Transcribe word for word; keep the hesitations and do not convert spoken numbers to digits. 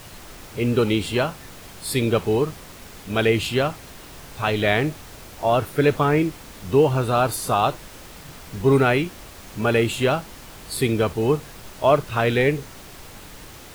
Indonesia, Singapore, Malaysia, Thailand और Philippine दो हज़ार सात, ब्रुनाई, मलेशिया, सिंगापुर और थाईलैंड